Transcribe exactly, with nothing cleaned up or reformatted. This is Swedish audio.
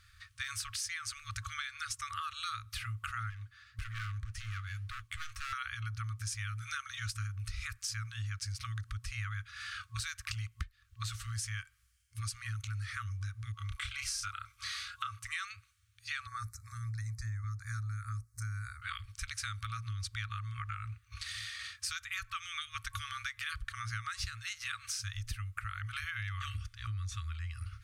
Det är en sorts scen som återkommer i nästan alla true crime-program på tv, dokumentära eller dramatiserade, nämligen just det hetsiga nyhetsinslaget på tv. Och så ett klipp, och så får vi se vad som egentligen hände bakom kulisserna. Antingen genom att någon blir intervjuad eller att, ja, till exempel att någon spelar mördaren. Så ett, ett av många återkommande grepp kan man säga, man känner igen sig i true crime, eller hur Johan? Ja, det gör man sannoliken.